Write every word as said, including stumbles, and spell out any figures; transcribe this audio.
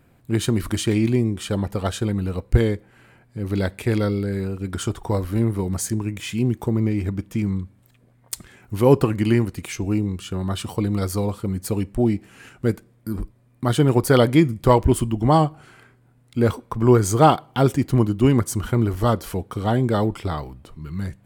יש שם מפגשי הילינג שהמטרה שלהם היא לרפא ולהקל על רגשות כואבים ועומסים רגשיים מכל מיני היבטים. ועוד תרגילים ותקשורים שממש יכולים לעזור לכם ליצור ריפוי. מה שאני רוצה להגיד, תואר פלוס הוא דוגמה, לקבלו עזרה, אל תתמודדו עם עצמכם לבד, for crying out loud, באמת.